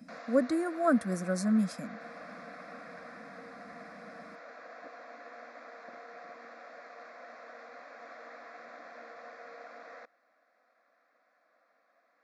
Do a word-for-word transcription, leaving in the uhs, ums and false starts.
What do you want with Razumихин?